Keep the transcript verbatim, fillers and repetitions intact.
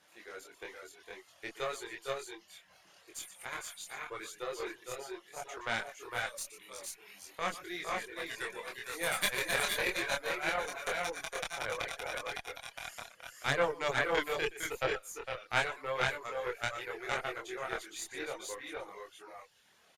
You guys, I think, guys, I think it doesn't, it doesn't. It's fast, but it doesn't, it doesn't. It's not dramatic, dramatic. Fast but easy. Yeah, and maybe that. I don't, I don't. I like that. I like that. I don't know. I don't know. It's, it's, uh, I don't know. I don't know. If, you know, we don't have a G P S speed on the books or not.